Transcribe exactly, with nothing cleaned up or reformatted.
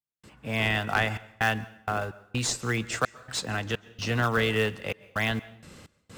and I had uh, these three tracks, and I just generated a random